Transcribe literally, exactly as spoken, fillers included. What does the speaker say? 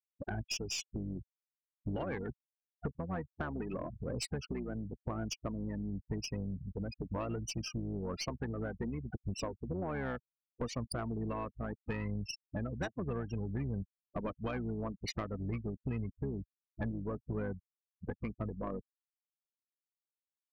access to lawyers to provide family law, right? Especially when the client's coming in facing domestic violence issue or something like that. They needed to consult with a lawyer or some family law type things. And that was the original reason about why we wanted to start a legal clinic too. And we worked with the King County Bar